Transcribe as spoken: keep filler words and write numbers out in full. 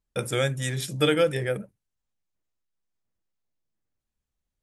بتاعت زمان دي مش الدرجات دي يا جدع.